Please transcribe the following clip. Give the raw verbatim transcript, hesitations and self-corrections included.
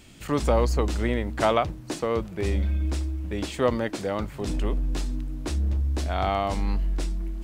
Fruits are also green in color, so they, they sure make their own food too. Um,